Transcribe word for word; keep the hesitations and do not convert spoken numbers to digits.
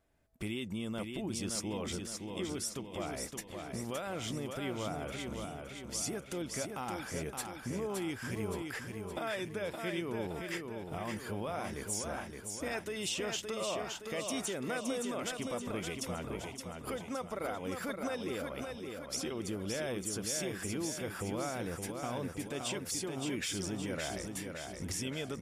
Передние на пузе сложит и выступает. Важный-приважный. Все только ахают. Ну и хрюк. Ай да хрюк. А он хвалится. Это еще что? Хотите, на одной ножке попрыгать могу? Хоть на правой, хоть на левой. Все удивляются, все хрюка хвалят, а он пятачок все выше задирает. К зиме до